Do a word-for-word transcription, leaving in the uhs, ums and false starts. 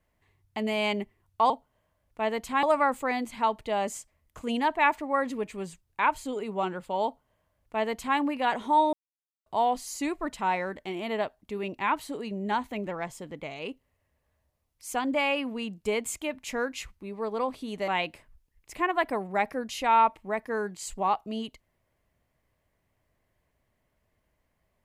And then all by the time all of our friends helped us clean up afterwards, which was absolutely wonderful, by the time we got home, all super tired and ended up doing absolutely nothing the rest of the day. Sunday, we did skip church. We were a little heathen. Like, it's kind of like a record shop, record swap meet.